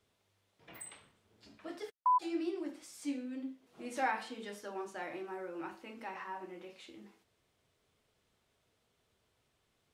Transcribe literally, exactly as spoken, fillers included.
What the f do you mean with soon? These are actually just the ones that are in my room. I think I have an addiction.